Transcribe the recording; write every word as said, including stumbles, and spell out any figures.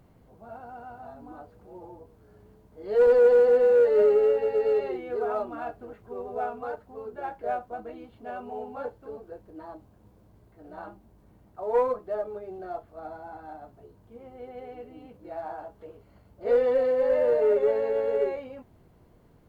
В Москву, эй, в матушку, в Москву, да к фабричному мосту, да к нам, к нам. Ох, да мы на фабрике, ребята, эй,